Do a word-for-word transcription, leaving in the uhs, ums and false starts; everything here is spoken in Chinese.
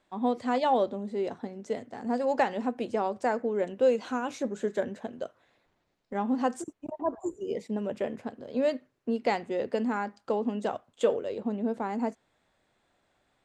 然后他要的东西也很简单，他就我感觉他比较在乎人对他是不是真诚的，然后他自己，因为他自己也是那么真诚的，因为你感觉跟他沟通较久了以后，你会发现他